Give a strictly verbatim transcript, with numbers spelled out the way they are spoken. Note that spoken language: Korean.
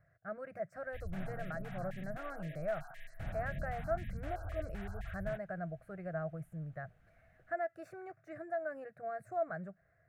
아무리 대처를 해도 문제는 많이 벌어지는 상황인데요. 대학가에선 등록금 일부 반환에 관한 목소리가 나오고 있습니다. 한 학기 십육 주 현장 강의를 통한 수업 만족